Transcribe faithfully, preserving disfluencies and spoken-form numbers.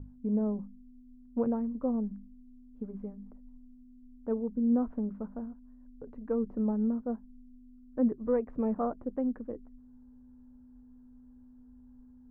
You know, when I am gone, he resumed, there will be nothing for her but to go to my mother, and it breaks my heart to think of it.